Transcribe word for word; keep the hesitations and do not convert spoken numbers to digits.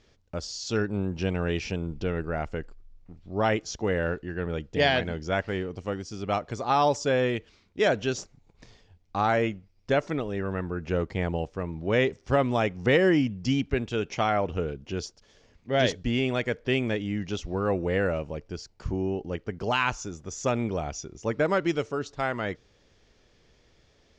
a certain generation demographic right square, you're going to be like, damn, yeah. I know exactly what the fuck this is about. Because I'll say, yeah, just I definitely remember Joe Camel from way from like very deep into childhood. Just Right. Just being like a thing that you just were aware of, like this cool, like the glasses, the sunglasses. Like that might be the first time I